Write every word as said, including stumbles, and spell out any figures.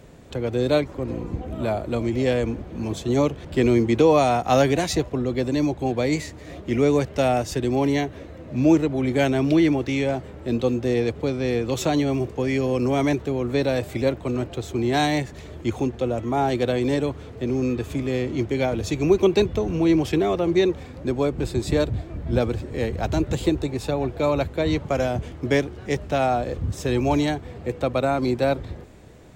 Esta catedral con la, la homilía de Monseñor, que nos invitó a, a dar gracias por lo que tenemos como país, y luego esta ceremonia muy republicana, muy emotiva, en donde después de dos años hemos podido nuevamente volver a desfilar con nuestras unidades y junto a la Armada y Carabineros en un desfile impecable. Así que muy contento, muy emocionado también de poder presenciar la, eh, a tanta gente que se ha volcado a las calles para ver esta ceremonia, esta parada militar